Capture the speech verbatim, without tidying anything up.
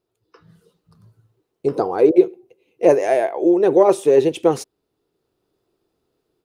Então, aí é é o negócio é a gente pensar